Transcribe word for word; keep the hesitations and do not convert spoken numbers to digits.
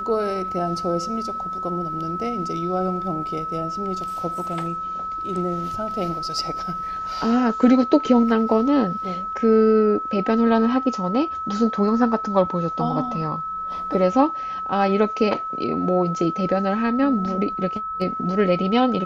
그거에 대한 저의 심리적 거부감은 없는데 이제 유아용 변기에 대한 심리적 거부감이 있는 상태인 거죠, 제가. 아, 그리고 또 기억난 거는 네. 그 배변 혼란을 하기 전에 무슨 동영상 같은 걸 보여줬던 아. 것 같아요. 그래서 아 이렇게 뭐 이제 대변을 하면 물이 이렇게 물을 내리면 이렇게